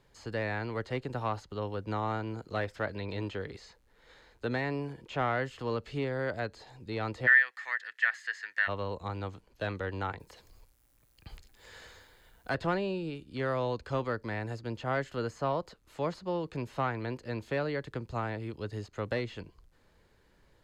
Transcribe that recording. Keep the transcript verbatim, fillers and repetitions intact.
Sudan were taken to hospital with non-life-threatening injuries. The men charged will appear at the Ontario Court of Justice in Belleville on November ninth. A twenty-year-old Cobourg man has been charged with assault, forcible confinement, and failure to comply with his probation.